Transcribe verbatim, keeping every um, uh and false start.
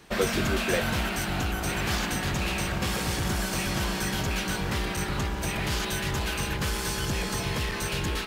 S'il vous plaît.